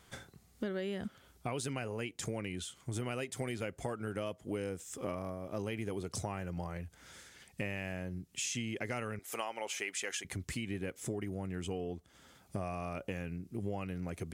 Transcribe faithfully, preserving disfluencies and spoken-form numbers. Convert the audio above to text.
What about you? I was in my late twenties. I was in my late twenties. I partnered up with uh, a lady that was a client of mine. And she, I got her in phenomenal shape. She actually competed at forty-one years old uh, and won in like a